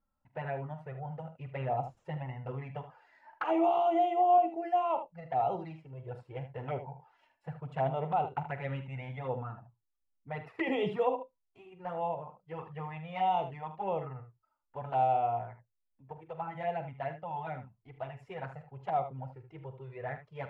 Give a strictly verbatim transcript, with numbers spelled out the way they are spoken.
esperaba unos segundos y pegaba tremendo grito. ¡Ahí voy, ahí voy, cuidado! Gritaba durísimo y yo, sí, este loco. Se escuchaba normal hasta que me tiré yo, mano. Me tiré yo y no, yo, yo venía, yo iba por, por la, un poquito más allá de la mitad del tobogán y pareciera, se escuchaba como si el tipo estuviera aquí a